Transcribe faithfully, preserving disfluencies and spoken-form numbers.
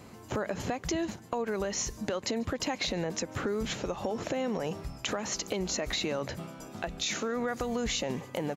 For effective, odorless, built-in protection that's approved for the whole family, trust Insect Shield, a true revolution in the